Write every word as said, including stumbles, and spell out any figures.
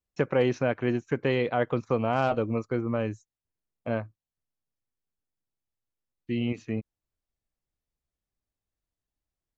Se é pra isso, né? Acredito que você tem ar-condicionado, algumas coisas mais. É, sim, sim.